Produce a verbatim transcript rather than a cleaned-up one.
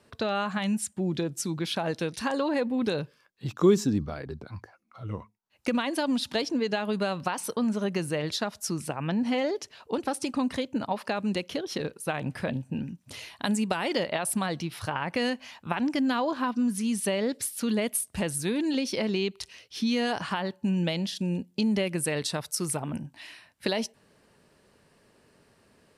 Doktor Heinz Bude zugeschaltet. Hallo, Herr Bude. Ich grüße Sie beide, danke. Hallo. Gemeinsam sprechen wir darüber, was unsere Gesellschaft zusammenhält und was die konkreten Aufgaben der Kirche sein könnten. An Sie beide erstmal die Frage, wann genau haben Sie selbst zuletzt persönlich erlebt, hier halten Menschen in der Gesellschaft zusammen? Vielleicht